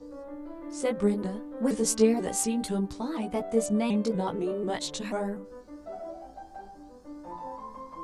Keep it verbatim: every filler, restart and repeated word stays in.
said Brenda, with a stare that seemed to imply that this name did not mean much to her.